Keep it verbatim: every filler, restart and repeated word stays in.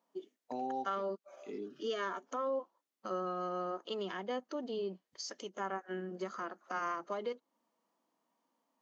Oh, Atau oke. iya, atau, eee, ini ada tuh di sekitaran Jakarta, atau ada